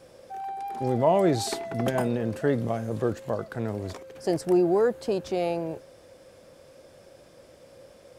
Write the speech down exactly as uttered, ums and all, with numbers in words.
We've always been intrigued by the birch bark canoes. Since we were teaching